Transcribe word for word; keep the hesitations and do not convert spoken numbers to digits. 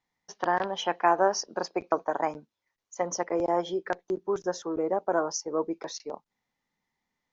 Estaran aixecades respecte al terreny, sense que hi hagi cap tipus de solera per a la seva ubicació.